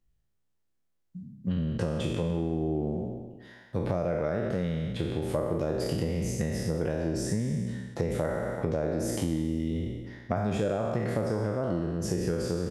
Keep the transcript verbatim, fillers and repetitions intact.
Então, tipo, no, no Paraguai tem, tipo, faculdades que tem residência, no Brasil sim, tem faculdades que... Mas, no geral, tem que fazer o revalida. Não sei se você